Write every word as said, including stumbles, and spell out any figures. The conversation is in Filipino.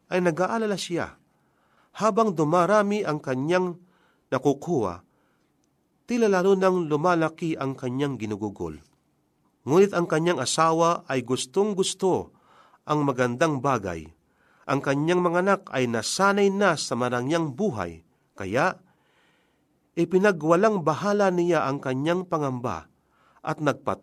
ay nag-aalala siya. Habang dumarami ang kanyang nakukuha, tila lalo nang lumalaki ang kanyang ginugugol. Ngunit ang kanyang asawa ay gustong-gusto ang magandang bagay. Ang kanyang mga anak ay nasanay na sa marangyang buhay, kaya ipinagwalang bahala niya ang kanyang pangamba at nagpat